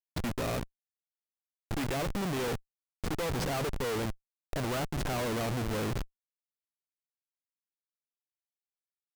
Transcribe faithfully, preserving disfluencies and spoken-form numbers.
God. He got up from the meal, took off his outer clothing, and wrapped a towel around his waist.